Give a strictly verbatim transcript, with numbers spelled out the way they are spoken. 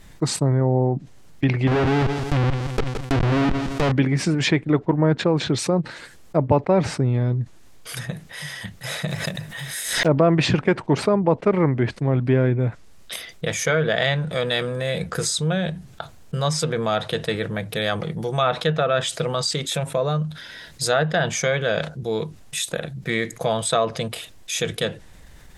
Aslında hani o bilgileri yani bilgisiz bir şekilde kurmaya çalışırsan ya batarsın yani. Ya ben bir şirket kursam batırırım büyük ihtimal bir ayda. Ya şöyle en önemli kısmı nasıl bir markete girmek gerekiyor. Yani bu market araştırması için falan zaten şöyle bu işte büyük consulting şirket